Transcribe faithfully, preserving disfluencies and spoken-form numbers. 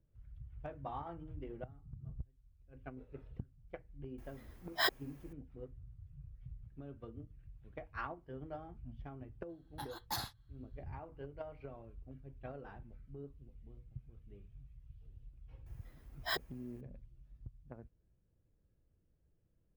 phải bỏ những điều đó mà phải ở trong cái thực chất đi tới bước kiểm chứng một bước mới vững. Cái ảo tưởng đó sau này tu cũng được, nhưng mà cái ảo tưởng đó rồi cũng phải trở lại một bước một bước một bước đi. Rồi